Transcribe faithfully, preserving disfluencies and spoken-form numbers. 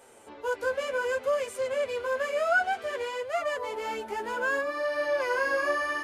乙女も恋するにも迷うばかりなら願いかなわ